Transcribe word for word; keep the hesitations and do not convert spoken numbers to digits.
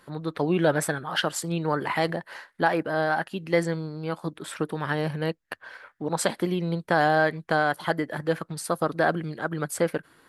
مدة طويلة مثلا عشر سنين ولا حاجة، لا يبقى أكيد لازم ياخد أسرته معاه هناك. ونصيحتي ليه إن أنت أنت تحدد أهدافك من السفر ده قبل من قبل ما تسافر